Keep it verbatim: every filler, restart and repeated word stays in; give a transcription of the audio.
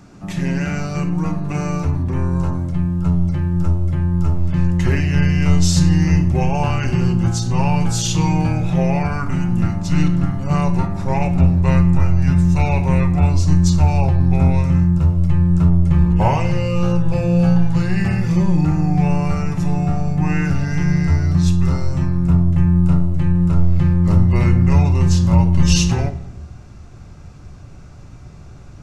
Can't remember. K A S E Y, and it's not so hard, and you didn't have a problem back when you thought I was a tomboy. I am only who I've always been, and I know that's not the story.